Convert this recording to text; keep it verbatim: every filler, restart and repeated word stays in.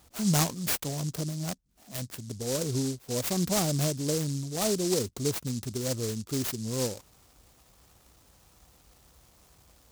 "A mountain storm coming up," answered the boy, who for some time had lain wide awake listening to the ever-increasing roar.